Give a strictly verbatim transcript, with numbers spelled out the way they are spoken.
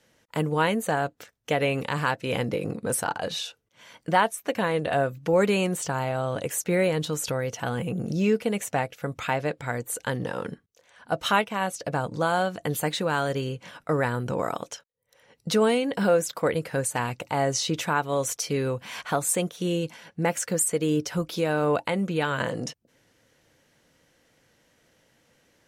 and winds up getting a happy ending massage. That's the kind of Bourdain-style experiential storytelling you can expect from Private Parts Unknown, a podcast about love and sexuality around the world. Join host Courtney Kosak as she travels to Helsinki, Mexico City, Tokyo, and beyond.